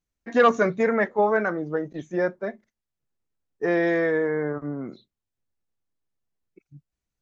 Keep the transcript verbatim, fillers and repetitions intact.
quiero sentirme joven a mis veintisiete. Eh,